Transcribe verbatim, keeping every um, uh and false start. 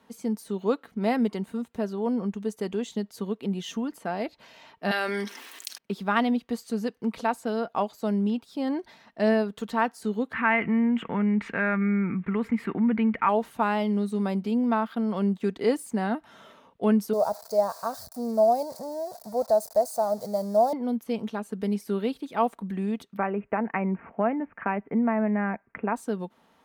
bisschen zurück, mehr mit den fünf Personen und du bist der Durchschnitt zurück in die Schulzeit. Ähm, ich war nämlich bis zur siebten Klasse auch so ein Mädchen, äh, total zurückhaltend und ähm, bloß nicht so unbedingt auffallen, nur so mein Ding machen und gut ist, ne? Und so ab der achten, neunten wurde das besser und in der neunten und zehnten Klasse bin ich so richtig aufgeblüht, weil ich dann einen Freundeskreis in meiner Klasse bekommen